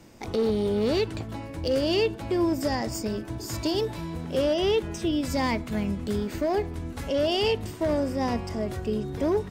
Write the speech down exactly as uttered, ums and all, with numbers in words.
eight, eight twos are sixteen, eight threes are twenty-four, eight fours are thirty-two,